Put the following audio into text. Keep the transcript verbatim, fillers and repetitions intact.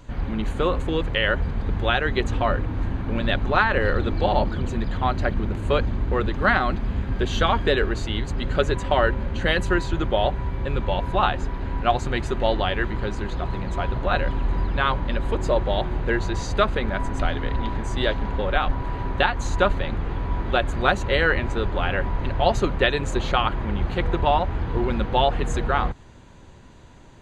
When you fill it full of air, the bladder gets hard. And when that bladder or the ball comes into contact with the foot or the ground, the shock that it receives, because it's hard, transfers through the ball and the ball flies. It also makes the ball lighter because there's nothing inside the bladder. Now, in a futsal ball, there's this stuffing that's inside of it, and you can see I can pull it out. That stuffing lets less air into the bladder and also deadens the shock when you kick the ball or when the ball hits the ground.